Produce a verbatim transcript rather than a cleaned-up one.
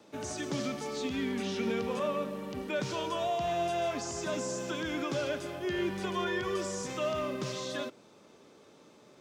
Ці будуть ті жнива, де колосся стигле, і твої уста ще